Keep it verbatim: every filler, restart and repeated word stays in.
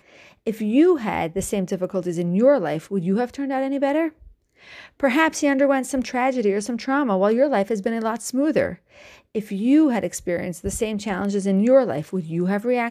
If you had the same difficulties in your life, would you have turned out any better? Perhaps he underwent some tragedy or some trauma while your life has been a lot smoother. If you had experienced the same challenges in your life, would you have reacted